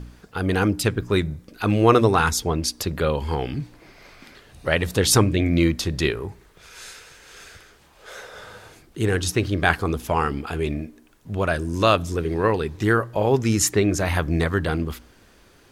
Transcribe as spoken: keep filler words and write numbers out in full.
I mean, I'm typically, I'm one of the last ones to go home, right? If there's something new to do. You know, just thinking back on the farm, I mean, what I loved living rurally, there are all these things I have never done before.